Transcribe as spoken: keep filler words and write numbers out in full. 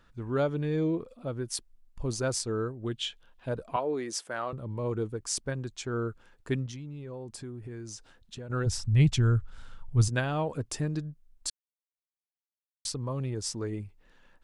the revenue of its possessor, which had always found a mode of expenditure congenial to his generous nature, was now attended to parsimoniously,